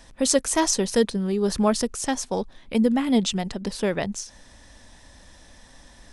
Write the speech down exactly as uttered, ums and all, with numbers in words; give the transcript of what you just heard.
Her successor certainly was more successful in the management of the servants.